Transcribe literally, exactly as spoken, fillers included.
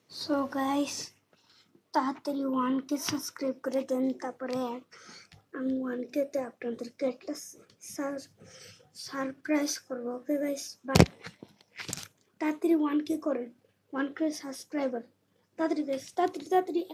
So guys তাড়াতাড়ি one কে subscribe করে দেন, তারপরে আমি ওয়ান কে তে আপনাদেরকে একটা সারপ্রাইজ করবো। ওকে গাইস বাই, তাড়াতাড়ি ওয়ান কে করেন, ওয়ান কে সাবস্ক্রাইবার তাড়াতাড়ি গাইস, তাড়াতাড়ি তাড়াতাড়ি।